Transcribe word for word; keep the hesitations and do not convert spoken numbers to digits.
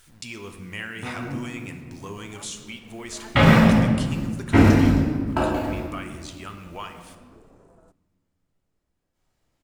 deal of merry hallooing and blowing of sweet-voiced horn to the king of the country, accompanied by his young wife.